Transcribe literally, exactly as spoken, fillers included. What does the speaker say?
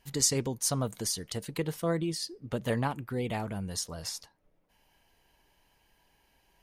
I've disabled some of the certificate authorities, but they're not grayed out on this list.